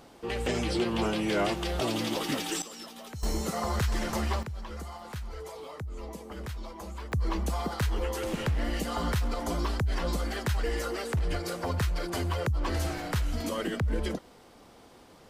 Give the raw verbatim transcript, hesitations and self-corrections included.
Angel Maniac on the beat. На рекрете